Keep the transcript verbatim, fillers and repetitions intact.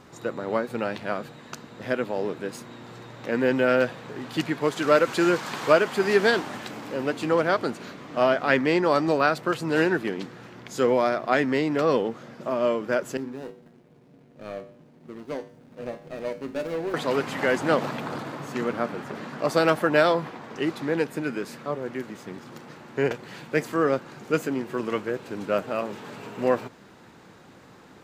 that my wife and I have ahead of all of this, and then uh, keep you posted right up to the right up to the event, and let you know what happens. Uh, I may know I'm the last person they're interviewing, so I, I may know uh, that same day uh, the result, and I'll, and I'll, for better or worse, I'll let you guys know. See what happens. I'll sign off for now. Eight minutes into this. How do I do these things? Thanks for uh, listening for a little bit, and uh, more.